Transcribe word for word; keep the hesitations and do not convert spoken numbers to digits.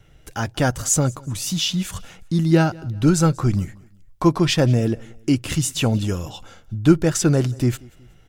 À quatre, cinq ou six chiffres, il y a deux inconnus, Coco Chanel et Christian Dior, deux personnalités